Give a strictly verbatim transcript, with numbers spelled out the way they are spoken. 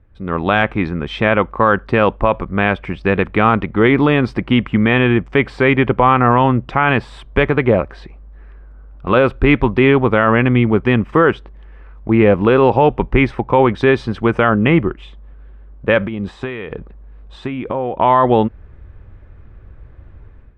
and their lackeys and the Shadow Cartel puppet masters that have gone to great lengths to keep humanity fixated upon our own tiny speck of the galaxy. Unless people deal with our enemy within first, we have little hope of peaceful coexistence with our neighbors. That being said, C O R will